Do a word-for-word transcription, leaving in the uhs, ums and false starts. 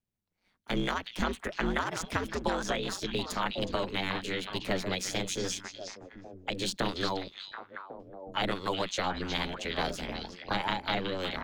I'm not comfortable. I'm not as comfortable as I used to be talking about managers because my senses, I just don't know. I don't know what job a manager does anymore. I, I, I really don't.